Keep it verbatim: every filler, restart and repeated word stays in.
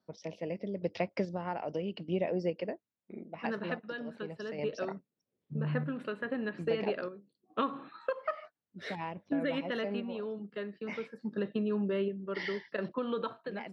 المسلسلات اللي بتركّز بقى على قضايا كبيرة أوي زي كده، أنا باحس إنها باحب بقى بتضغطني المسلسلات نفسيًا دي أوي، بصراحة. باحب المسلسلات النفسية دي بجد؟ أوي، آه. مش عارفة، زي باحس تلاتين إنه يوم، كان في مسلسل اسمه تلاتين يوم باين برضه، كان كلّه ضغط لأ نفسي.